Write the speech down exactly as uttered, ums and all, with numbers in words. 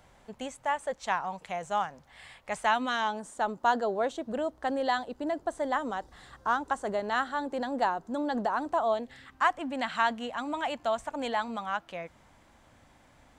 Artista sa Chaong, Quezon. Kasama ang Sampaga Worship Group, kanilang ipinagpasalamat ang kasaganahang tinanggap nung nagdaang taon at ibinahagi ang mga ito sa kanilang mga care.